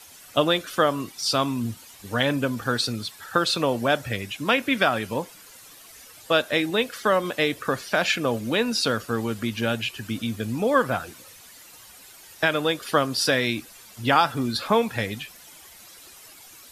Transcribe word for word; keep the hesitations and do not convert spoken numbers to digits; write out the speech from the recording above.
A link from some random person's personal webpage might be valuable, but a link from a professional windsurfer would be judged to be even more valuable. And a link from, say, Yahoo's homepage